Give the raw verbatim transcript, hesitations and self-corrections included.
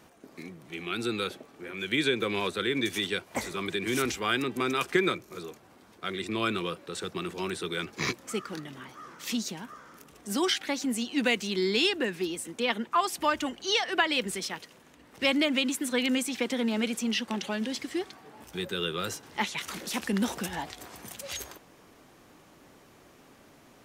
Wie meinen Sie denn das? Wir haben eine Wiese hinterm Haus, da leben die Viecher. Zusammen mit den Hühnern, Schweinen und meinen acht Kindern. Also eigentlich neun, aber das hört meine Frau nicht so gern. Sekunde mal. Viecher? So sprechen Sie über die Lebewesen, deren Ausbeutung Ihr Überleben sichert. Werden denn wenigstens regelmäßig veterinärmedizinische Kontrollen durchgeführt? Vetere was? Ach ja, komm, ich habe genug gehört.